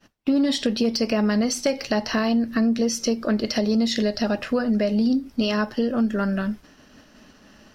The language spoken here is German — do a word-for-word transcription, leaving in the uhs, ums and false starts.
Lüne studierte Germanistik, Latein, Anglistik und italienische Literatur in Berlin, Neapel und London.